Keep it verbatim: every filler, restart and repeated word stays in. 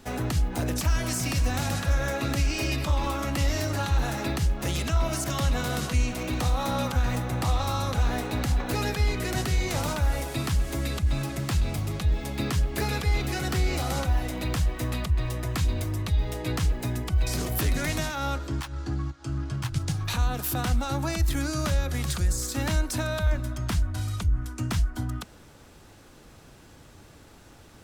By the time you see that early morning light, then you know it's gonna be alright, alright. Gonna be, gonna be alright. Gonna be, gonna be alright. Still figuring out how to find my way through every twist and turn.